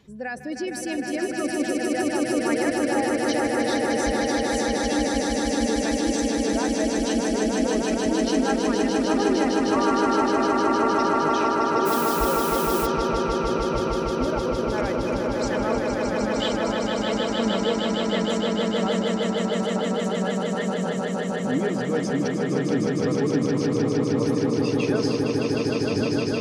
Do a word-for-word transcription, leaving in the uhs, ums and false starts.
Здравствуйте всем тем, кто слушает моя сейчас